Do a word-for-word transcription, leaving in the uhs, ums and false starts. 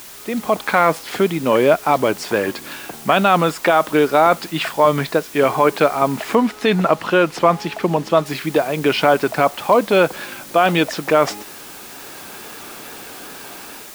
dem Podcast für die neue Arbeitswelt. Mein Name ist Gabriel Rath. Ich freue mich, dass ihr heute am fünfzehnten April zweitausendfünfundzwanzig wieder eingeschaltet habt. Heute bei mir zu Gast